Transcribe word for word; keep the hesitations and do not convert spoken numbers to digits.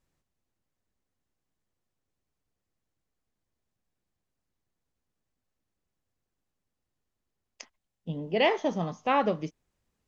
In Grecia sono stato, ho visto